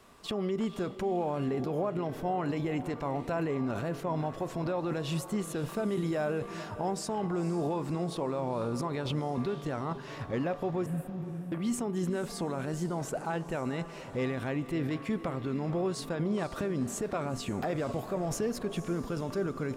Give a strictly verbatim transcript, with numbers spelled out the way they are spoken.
Milite pour les droits de l'enfant, l'égalité parentale et une réforme en profondeur de la justice familiale. Ensemble, nous revenons sur leurs engagements de terrain, la proposition huit cent dix-neuf sur la résidence alternée et les réalités vécues par de nombreuses familles après une séparation. Eh bien, pour commencer, est-ce que tu peux nous présenter le collectif